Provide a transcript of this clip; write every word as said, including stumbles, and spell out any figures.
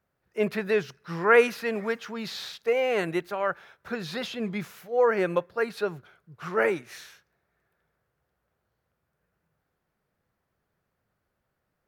into this grace in which we stand. It's our position before Him, a place of grace.